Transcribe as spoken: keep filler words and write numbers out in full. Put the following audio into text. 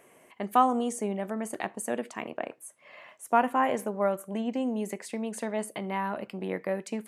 And follow me so you never miss an episode of Tiny Bites. Spotify is the world's leading music streaming service, and now it can be your go-to